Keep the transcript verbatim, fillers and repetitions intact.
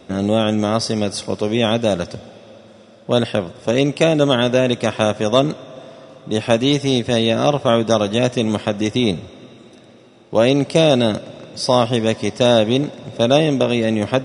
أنواع المعاصي ما تسقط به عدالته والحفظ. فإن كان مع ذلك حافظا لحديثه فهي أرفع درجات المحدثين. وإن كان صاحب كتاب فلا ينبغي أن يحدث